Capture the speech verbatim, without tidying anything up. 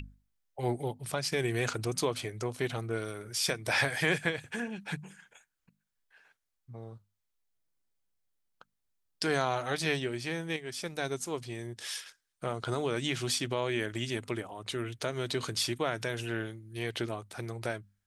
我我我发现里面很多作品都非常的现代。嗯，对啊，而且有一些那个现代的作品，呃，可能我的艺术细胞也理解不了，就是他们就很奇怪，但是你也知道，它能在